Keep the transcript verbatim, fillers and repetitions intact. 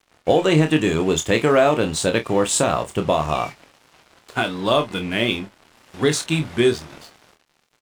All they had to do was take her out and set a course south to Baja. I love the name. Risky business.